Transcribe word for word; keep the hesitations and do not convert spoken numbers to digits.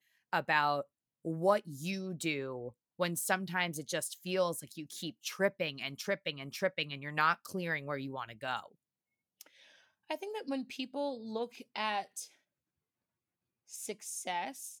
about what you do when sometimes it just feels like you keep tripping and tripping and tripping and you're not clearing where you want to go? I think that when people look at success